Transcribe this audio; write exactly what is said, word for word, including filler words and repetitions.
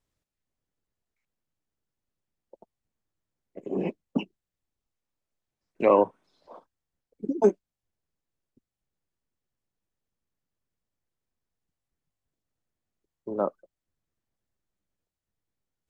اه. لا.